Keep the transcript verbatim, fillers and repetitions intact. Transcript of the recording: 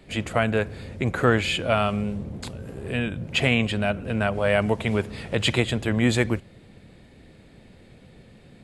She's trying to encourage um, change in that in that way. I'm working with Education Through Music, which